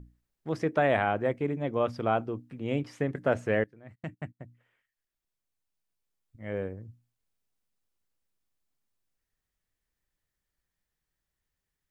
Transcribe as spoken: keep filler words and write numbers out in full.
você tá errado. É aquele negócio lá do cliente sempre tá certo, né? É,